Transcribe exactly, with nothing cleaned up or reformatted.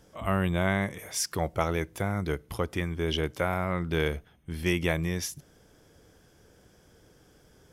Un an, est-ce qu'on parlait tant de protéines végétales, de véganisme?